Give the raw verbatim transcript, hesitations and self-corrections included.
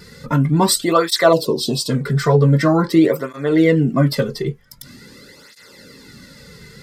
and musculoskeletal system control the majority of the mammalian motility.